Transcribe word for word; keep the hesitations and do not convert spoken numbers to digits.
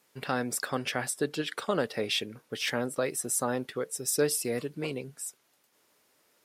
Sometimes contrasted to connotation, which translates a sign to its associated meanings.